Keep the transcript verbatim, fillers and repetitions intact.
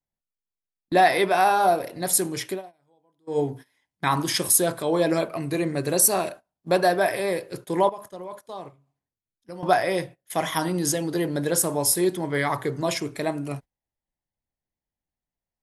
لا، ايه بقى نفس المشكله، هو برضه ما عندوش شخصيه قويه اللي هو يبقى مدير المدرسه. بدأ بقى ايه الطلاب اكتر واكتر اللي هم بقى ايه فرحانين ازاي مدير المدرسه بسيط وما بيعاقبناش والكلام ده.